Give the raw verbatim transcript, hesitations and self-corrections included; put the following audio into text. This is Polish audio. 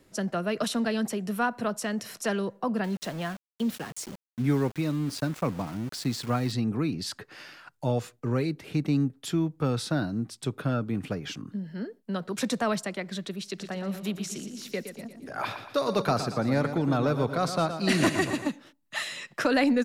procentowej osiągającej dwa procent w celu ograniczenia inflacji. European Central Bank sees rising risk of rate hitting two percent to curb inflation. Mm-hmm. No tu przeczytałaś tak, jak rzeczywiście czytają w B B C. Świetnie. To do kasy, panie Jarku, na lewo kasa i... Kolejny